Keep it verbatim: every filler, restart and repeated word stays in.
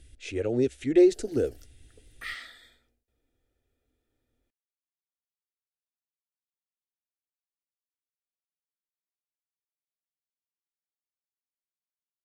She had only a few days to live.